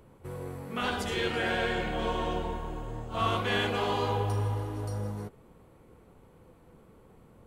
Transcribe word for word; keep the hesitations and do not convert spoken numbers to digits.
Matiremo. Amen.